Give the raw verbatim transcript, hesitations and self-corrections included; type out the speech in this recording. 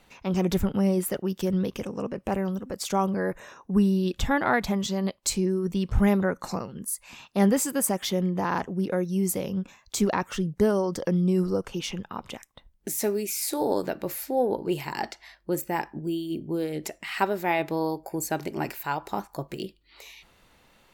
and kind of different ways that we can make it a little bit better, a little bit stronger, we turn our attention to the parameter clones. And this is the section that we are using to actually build a new location object. So we saw that before what we had was that we would have a variable called something like file path copy.